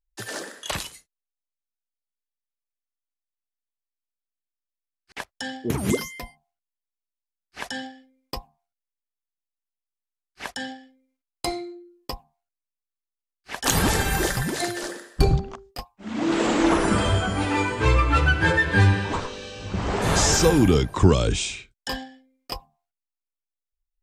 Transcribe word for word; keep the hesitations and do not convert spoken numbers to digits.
Soda Crush.